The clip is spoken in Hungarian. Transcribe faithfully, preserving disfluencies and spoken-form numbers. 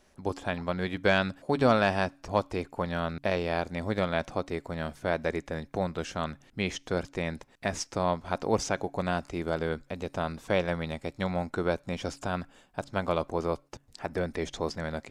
botrányban, ügyben. Hogyan lehet hatékonyan eljárni, hogyan lehet hatékonyan felderíteni, hogy pontosan mi is történt, ezt a hát országokon átívelő egyáltalán fejleményeket nyomon követni, és aztán hát megalapozott hát döntést hozni önök